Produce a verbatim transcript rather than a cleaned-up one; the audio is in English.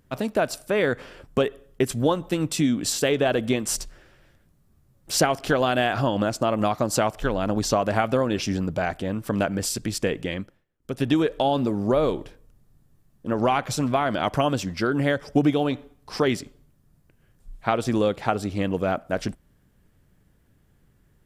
I think that's fair, but it's one thing to say that against South Carolina at home. That's not a knock on South Carolina. We saw they have their own issues in the back end from that Mississippi State game. But to do it on the road in a raucous environment, I promise you, Jordan-Hare will be going crazy. How does he look? How does he handle that? That should